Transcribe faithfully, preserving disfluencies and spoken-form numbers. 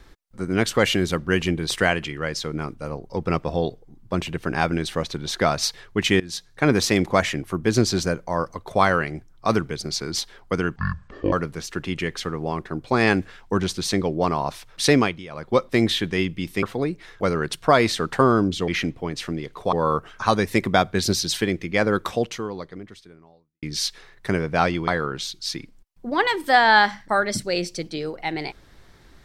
The, the next question is a bridge into strategy, right? So now that'll open up a whole bunch of different avenues for us to discuss, which is kind of the same question for businesses that are acquiring other businesses, whether it be part of the strategic sort of long-term plan or just a single one-off. Same idea, like what things should they be thinking, whether it's price or terms or valuation points from the acquirer, how they think about businesses fitting together, culture, like I'm interested in all of these kind of evaluators' seat. One of the hardest ways to do M and A